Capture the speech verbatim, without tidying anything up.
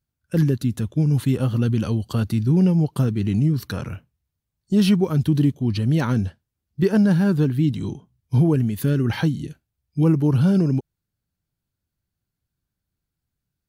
التي تكون في أغلب الأوقات دون مقابل يذكر. يجب أن تدركوا جميعا بأن هذا الفيديو هو المثال الحي والبرهان الم...